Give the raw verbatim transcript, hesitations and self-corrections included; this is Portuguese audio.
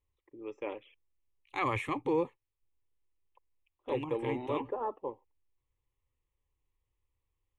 O que você acha? Ah, eu acho uma boa. Ah, Vamos então marcar vamos então? marcar, pô.